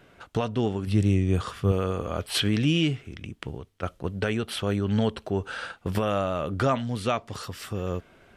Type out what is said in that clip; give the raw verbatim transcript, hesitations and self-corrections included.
плодовых деревьях отцвели, липа вот так вот дает свою нотку в гамму запахов